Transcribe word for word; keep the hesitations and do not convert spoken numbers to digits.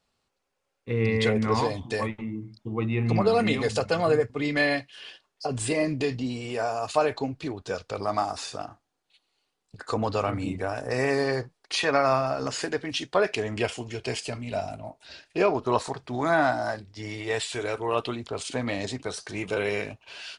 Ce E l'hai no, se presente? vuoi, se vuoi dirmi Commodore Amiga meglio, è stata una magari. delle prime aziende di, a fare computer per la massa, il Commodore Capito. Amiga, e c'era la, la sede principale che era in via Fulvio Testi a Milano e ho avuto la fortuna di essere arruolato lì per sei mesi per scrivere